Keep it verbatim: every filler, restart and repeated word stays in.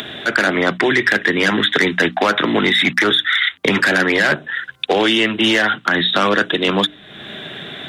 la calamidad pública teníamos treinta y cuatro municipios en calamidad. Hoy en día, a esta hora, tenemos